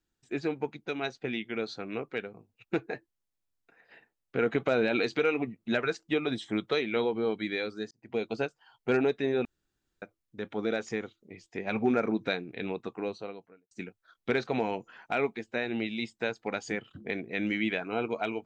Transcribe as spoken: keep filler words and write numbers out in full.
Es un poquito más peligroso, ¿no? Pero, pero qué padre. Al- Espero algún- la verdad es que yo lo disfruto y luego veo videos de ese tipo de cosas, pero no he tenido de poder hacer este alguna ruta en, en motocross o algo por el estilo. Pero es como algo que está en mis listas por hacer en, en mi vida, ¿no? Algo, algo